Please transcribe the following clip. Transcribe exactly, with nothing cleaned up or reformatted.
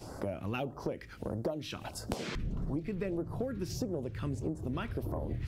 a loud click or a gunshot. We could then record the signal that comes into the microphone